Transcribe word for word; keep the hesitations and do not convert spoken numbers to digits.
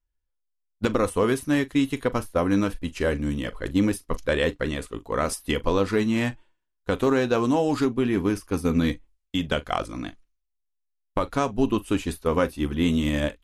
Добросовестная критика поставлена в печальную необходимость повторять по нескольку раз те положения, которые давно уже были высказаны и доказаны. Пока будут существовать явления